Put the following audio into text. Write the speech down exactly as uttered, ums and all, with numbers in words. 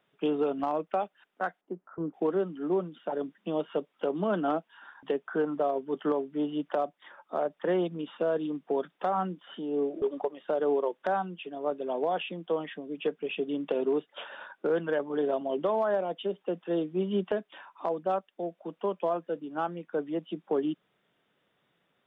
priză înaltă. Practic, în curând, luni, s-ar împlini o săptămână de când a avut loc vizita a trei emisari importanți, un comisar european, cineva de la Washington și un vicepreședinte rus în Republica Moldova, iar aceste trei vizite au dat o cu tot o altă dinamică vieții politice